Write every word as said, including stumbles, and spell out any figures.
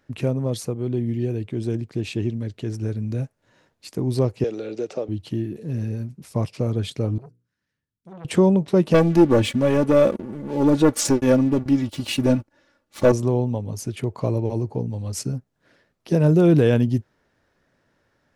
İmkanı varsa böyle yürüyerek, özellikle şehir merkezlerinde, işte uzak yerlerde tabii ki e, farklı araçlarla. Çoğunlukla kendi başıma ya da olacaksa yanımda bir iki kişiden fazla olmaması, çok kalabalık olmaması. Genelde öyle yani.